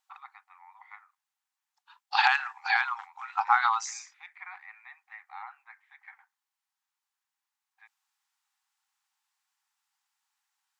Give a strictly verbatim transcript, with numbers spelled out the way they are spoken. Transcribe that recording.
فاهمك، انت الموضوع حلو. حلو حلو من كل حاجة بس. الفكرة ان انت يبقى عندك فكرة